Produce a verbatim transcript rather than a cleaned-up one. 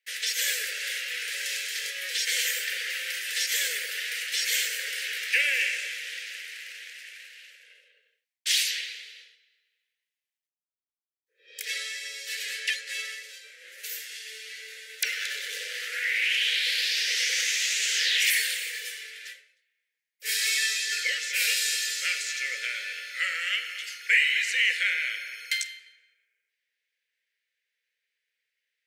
Lazy hand.